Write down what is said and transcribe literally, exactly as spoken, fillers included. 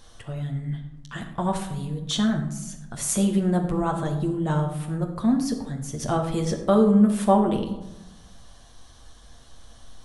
Troyan, I offer you a chance of saving the brother you love from the consequences of his own folly.